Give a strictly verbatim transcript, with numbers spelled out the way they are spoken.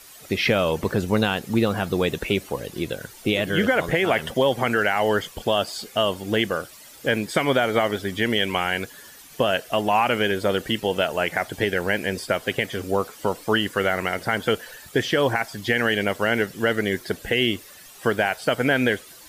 the show because we're not we don't have the way to pay for it either. The editor, you've got to pay like twelve hundred hours plus of labor, and some of that is obviously Jimmy and mine, but a lot of it is other people that like have to pay their rent and stuff. They can't just work for free for that amount of time. So the show has to generate enough re- revenue to pay for that stuff. And then there's